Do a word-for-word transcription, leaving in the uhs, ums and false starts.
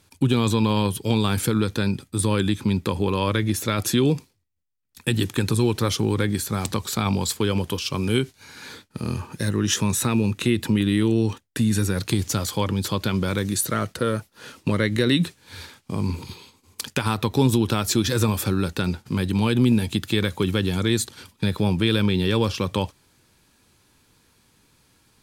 ugyanazon az online felületen zajlik, mint ahol a regisztráció. Egyébként az oltásra való regisztráltak száma az folyamatosan nő. Erről is van számom, két millió tízezer-kétszázharminchat ember regisztrált ma reggelig. Tehát a konzultáció is ezen a felületen megy majd. Mindenkit kérek, hogy vegyen részt, akinek van véleménye, javaslata,